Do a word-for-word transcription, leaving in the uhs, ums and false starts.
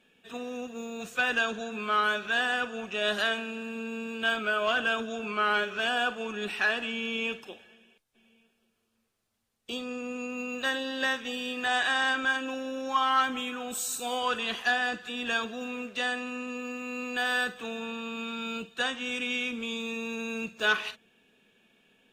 توبوا فلهم عذاب جهنم ولهم عذاب الحريق إن الذين آمنوا وعملوا الصالحات لهم جنات تجري من تحت